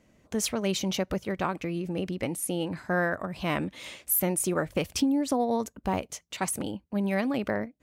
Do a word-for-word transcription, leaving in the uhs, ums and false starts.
this relationship with your doctor. You've maybe been seeing her or him since you were fifteen years old, but trust me, when you're in labor,